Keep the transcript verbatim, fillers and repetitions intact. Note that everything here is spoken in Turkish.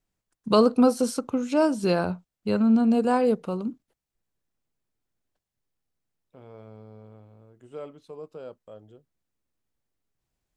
Balık masası kuracağız ya. Yanına neler yapalım? Ee, güzel bir salata yap bence.